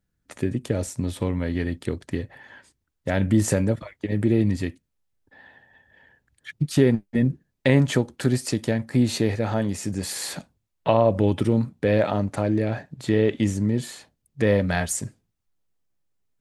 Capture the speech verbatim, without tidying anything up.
Dedik ya aslında sormaya gerek yok diye. Yani bilsen de fark yine bire inecek. Türkiye'nin en çok turist çeken kıyı şehri hangisidir? A. Bodrum, B. Antalya, C. İzmir, D. Mersin.